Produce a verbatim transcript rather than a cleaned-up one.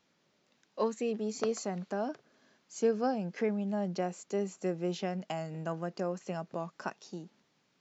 O C B C Centre, Civil and Criminal Justice Division and Novotel Singapore Clarke Quay